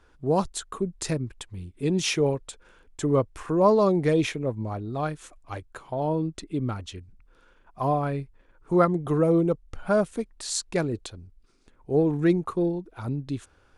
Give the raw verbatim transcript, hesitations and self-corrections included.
What could tempt me, in short, to a prolongation of my life, I can't imagine. I, who am grown a perfect skeleton, all wrinkled and deformed.